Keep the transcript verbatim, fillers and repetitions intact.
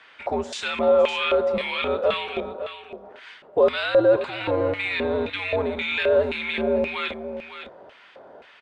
ملك السماوات والأرض وما لكم من دون الله من ولي